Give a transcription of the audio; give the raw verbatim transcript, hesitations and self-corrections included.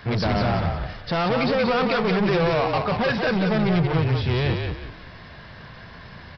입니다. 자, 호기심에서 함께하고 있는데요. 아까 팔삼이사님이 보내주신